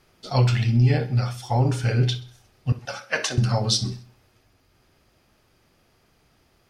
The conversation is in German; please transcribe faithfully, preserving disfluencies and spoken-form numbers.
Autolinie nach Frauenfeld und nach Ettenhausen.